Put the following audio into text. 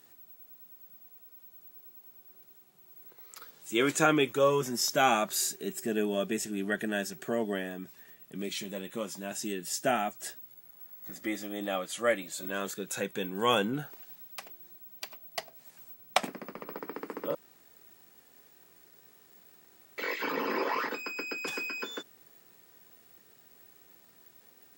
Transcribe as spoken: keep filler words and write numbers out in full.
See, every time it goes and stops, it's going to uh, basically recognize the program and make sure that it goes. Now see it stopped, because basically now it's ready. So now it's going to type in run.